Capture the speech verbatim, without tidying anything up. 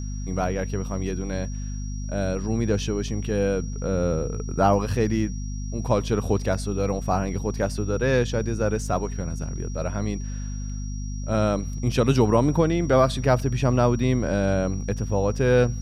این ور اگر که بخوایم یه دونه رومی داشته باشیم که در واقع خیلی اون کالچر خودکستو داره، اون فرهنگ خودکستو داره، شاید یه ذره سبک به نظر بیاد. برای همین انشالله جبران میکنیم. ببخشید که هفته پیشم نبودیم، اتفاقات